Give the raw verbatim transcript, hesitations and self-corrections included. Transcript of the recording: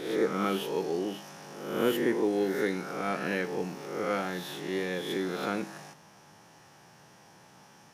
most, most people will think that an air pump provides C O two tank.